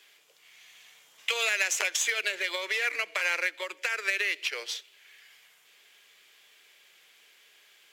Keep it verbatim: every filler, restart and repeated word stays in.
todas las acciones de gobierno para recortar derechos.